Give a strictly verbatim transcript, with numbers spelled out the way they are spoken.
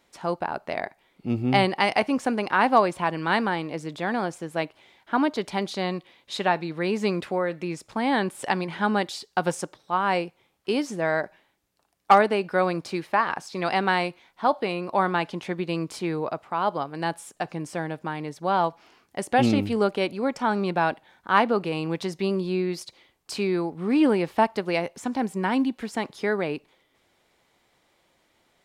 hope out there. Mm-hmm. And I, I think something I've always had in my mind as a journalist is like, how much attention should I be raising toward these plants? I mean, how much of a supply is there? Are they growing too fast? You know, am I helping or am I contributing to a problem? And that's a concern of mine as well, especially mm. if you look at, you were telling me about ibogaine, which is being used to really effectively, sometimes ninety percent cure rate.